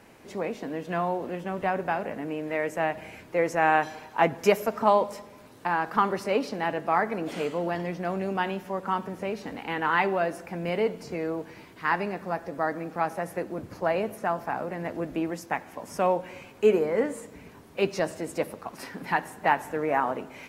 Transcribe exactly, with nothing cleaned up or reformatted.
situation. There's no, there's no doubt about it. I mean, there's a, there's a, a difficult uh, conversation at a bargaining table when there's no new money for compensation. And I was committed to having a collective bargaining process that would play itself out and that would be respectful. So it is. It just is difficult. That's, that's the reality.